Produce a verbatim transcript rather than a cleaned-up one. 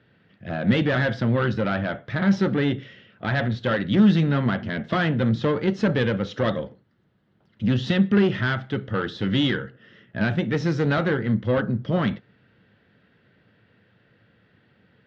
Uh, maybe I have some words that I have passively. I haven't started using them. I can't find them. So it's a bit of a struggle. You simply have to persevere. And I think this is another important point.